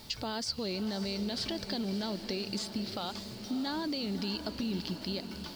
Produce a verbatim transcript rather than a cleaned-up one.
ਪਾਸ ਹੋਏ ਨਵੇਂ ਨਫ਼ਰਤ ਕਾਨੂੰਨਾਂ ਉੱਤੇ ਇਸਤੀਫਾ ਨਾ ਦੇਣ ਦੀ ਅਪੀਲ ਕੀਤੀ ਹੈ।